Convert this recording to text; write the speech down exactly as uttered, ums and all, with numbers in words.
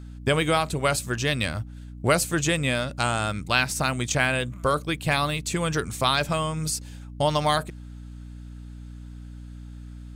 Then we go out to West Virginia. West Virginia, um, last time we chatted, Berkeley County, two hundred five homes on the market.